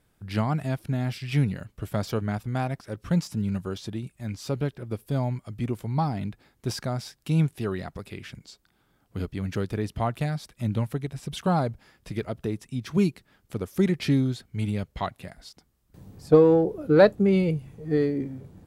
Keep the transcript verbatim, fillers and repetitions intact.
John F. Nash, Junior, professor of mathematics at Princeton University and subject of the film A Beautiful Mind, discuss game theory applications. We hope you enjoyed today's podcast, and don't forget to subscribe to get updates each week for the Free to Choose Media Podcast. So let me uh,